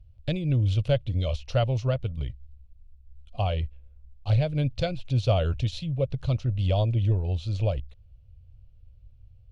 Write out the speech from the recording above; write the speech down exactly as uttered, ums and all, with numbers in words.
Any news affecting us travels rapidly. I, I have an intense desire to see what the country beyond the Urals is like.